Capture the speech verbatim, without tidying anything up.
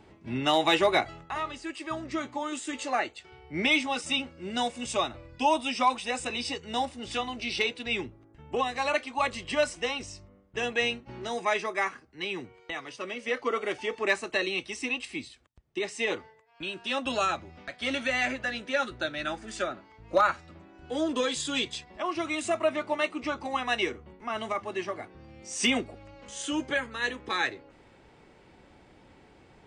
não vai jogar. Ah, mas se eu tiver um Joy-Con e o Switch Lite? Mesmo assim, não funciona. Todos os jogos dessa lista não funcionam de jeito nenhum. Bom, a galera que gosta de Just Dance também não vai jogar nenhum. É, mas também ver a coreografia por essa telinha aqui seria difícil. Terceiro, Nintendo Labo. Aquele V R da Nintendo também não funciona. Quarto, um dois Switch. É um joguinho só pra ver como é que o Joy-Con é maneiro, mas não vai poder jogar. Cinco, Super Mario Party.